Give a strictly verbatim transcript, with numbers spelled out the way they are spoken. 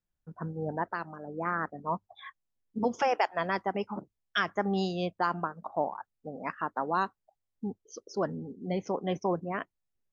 ธรรมเนียมและตามมารยาทอะเนาะบุฟเฟ่ต์แบบนั้นอาจจะไม่ค่อยอาจจะมีตามบางคอร์สอย่างเงี้ยค่ะแต่ว่าสส่วนในโซนในโซนเนี้ย